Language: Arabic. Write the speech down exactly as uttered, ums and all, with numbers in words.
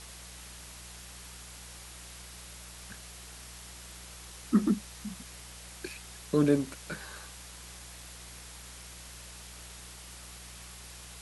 قول انت.